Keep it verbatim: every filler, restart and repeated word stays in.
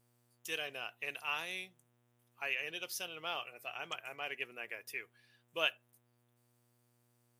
Did I not? And I, I ended up sending him out, and I thought I might, I might have given that guy two, but